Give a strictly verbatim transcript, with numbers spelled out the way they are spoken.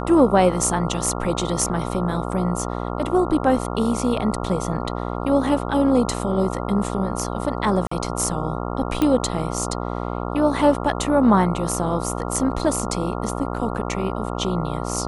Do away this unjust prejudice, my female friends. It will be both easy and pleasant. You will have only to follow the influence of an elevated soul, a pure taste. You will have but to remind yourselves that simplicity is the coquetry of genius.